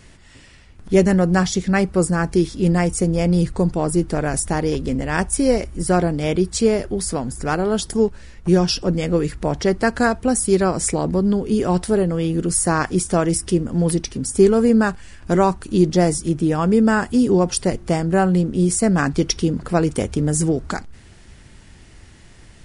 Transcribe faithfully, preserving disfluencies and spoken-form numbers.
Jedan od naših najpoznatijih i najcenjenijih kompozitora starije generacije, Zoran Erić je u svom stvaralaštvu još od njegovih početaka plasirao slobodnu i otvorenu igru sa istorijskim muzičkim stilovima, rock i džez idiomima i uopšte tembralnim i semantičkim kvalitetima zvuka.